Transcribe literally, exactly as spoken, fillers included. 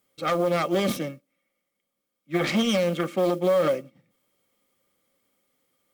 I will not listen. Your hands are full of blood.